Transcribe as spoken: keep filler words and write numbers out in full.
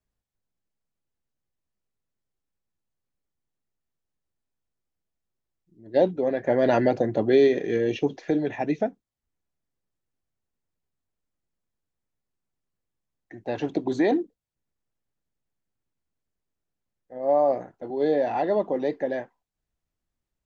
بجد وانا كمان عامه. طب ايه إيه، شفت فيلم الحريفه؟ انت شفت الجزئين؟ اه طب وايه، عجبك ولا ايه الكلام؟